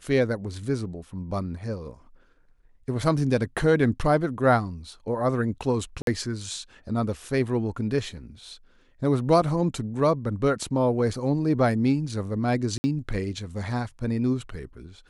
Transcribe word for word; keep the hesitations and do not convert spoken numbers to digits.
fear that was visible from Bun Hill. It was something that occurred in private grounds or other enclosed places and under favorable conditions, and it was brought home to Grubb and Bert Smallways only by means of the magazine page of the halfpenny newspapers,